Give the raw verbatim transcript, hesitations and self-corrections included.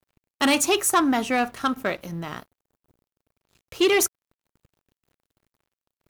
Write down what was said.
And I take some measure of comfort in that. Peter's